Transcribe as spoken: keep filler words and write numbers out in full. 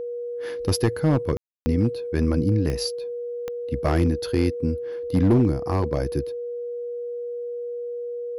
dass der Körper nimmt, wenn man ihn lässt. Die Beine treten, die Lunge arbeitet.